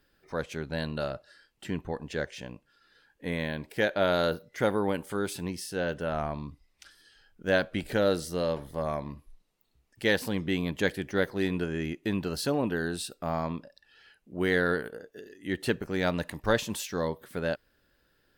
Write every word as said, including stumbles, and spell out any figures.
pressure than uh, tune port injection. And uh, Trevor went first, and he said um, that because of um, gasoline being injected directly into the into the cylinders, um, where you're typically on the compression stroke for that